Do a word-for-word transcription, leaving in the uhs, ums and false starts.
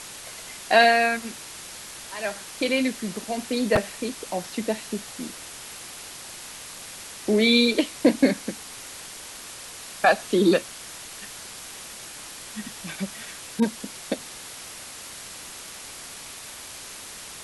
Euh, alors, quel est le plus grand pays d'Afrique en superficie? Oui, facile.